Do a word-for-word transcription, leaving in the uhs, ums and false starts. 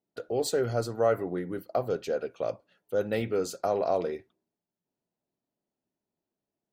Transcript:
also has a rivalry with other Jeddah club, their neighbours Al Ahly.